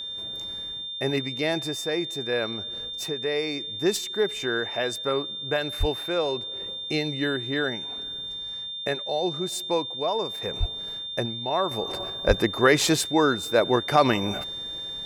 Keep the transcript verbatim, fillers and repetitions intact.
And he began to say to them, today this scripture has been fulfilled in your hearing. And all who spoke well of him and marveled at the gracious words that were coming